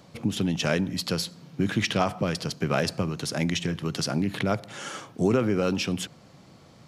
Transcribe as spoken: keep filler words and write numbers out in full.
Ich muss dann entscheiden, ist das wirklich strafbar, ist das beweisbar, wird das eingestellt, wird das angeklagt oder wir werden schon